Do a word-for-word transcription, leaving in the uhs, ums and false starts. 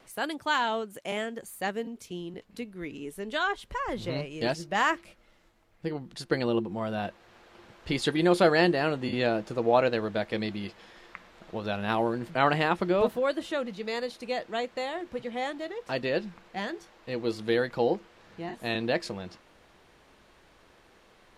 sun and clouds, and seventeen degrees. And Josh Page mm-hmm. is yes. back. I think we'll just bring a little bit more of that peace review. You know, so I ran down to the uh, to the water there, Rebecca, maybe, what was that, an hour, an hour and a half ago? Before the show, did you manage to get right there and put your hand in it? I did. And? It was very cold. Yes. And excellent.